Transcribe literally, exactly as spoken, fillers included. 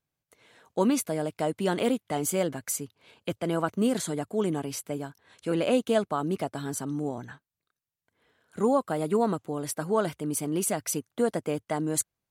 Omistajalle käy pian erittäin selväksi, että ne ovat nirsoja kulinaristeja, joille ei kelpaa mikä tahansa muona. Ruoka- ja juomapuolesta huolehtimisen lisäksi työtä teettää myös